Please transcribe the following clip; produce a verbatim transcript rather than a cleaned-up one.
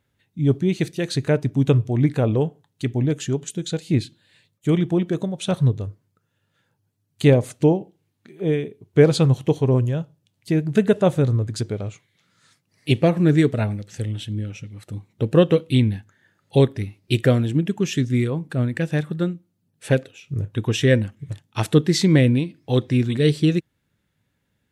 η οποία είχε φτιάξει κάτι που ήταν πολύ καλό και πολύ αξιόπιστο εξ αρχής. Και όλοι οι υπόλοιποι ακόμα ψάχνονταν. Και αυτό ε, πέρασαν οκτώ χρόνια και δεν κατάφεραν να την ξεπεράσουν. Υπάρχουν δύο πράγματα που θέλω να σημειώσω από αυτό. Το πρώτο είναι ότι οι κανονισμοί του είκοσι δύο κανονικά θα έρχονταν φέτος, ναι. το είκοσι ένα. Ναι. Αυτό τι σημαίνει? Ότι η δουλειά έχει ήδη